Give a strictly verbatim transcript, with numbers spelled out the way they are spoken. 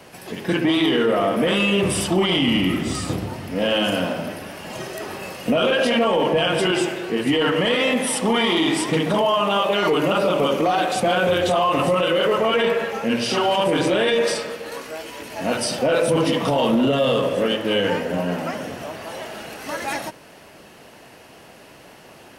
It could be your uh, main squeeze. Yeah. And I let you know, dancers, if your main squeeze can come on out there with nothing but black spandex on in front of everybody and show off his legs, that's, that's what you call love right there. Yeah.